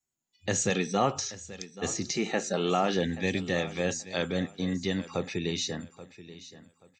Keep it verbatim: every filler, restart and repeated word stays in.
As a result, the city has a large and very diverse urban Indian population.